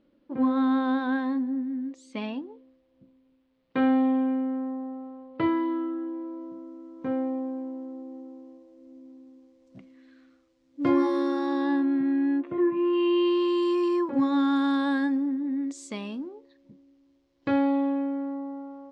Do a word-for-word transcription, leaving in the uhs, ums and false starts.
One, sing. One, three, one, sing.